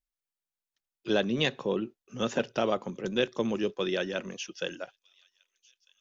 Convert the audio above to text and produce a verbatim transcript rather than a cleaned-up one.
la Niña Chole no acertaba a comprender cómo yo podía hallarme en su celda.